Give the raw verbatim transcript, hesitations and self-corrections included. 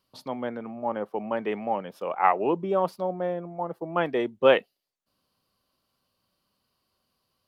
Snowman in the Morning for Monday morning. So I will be on Snowman in the Morning for Monday, but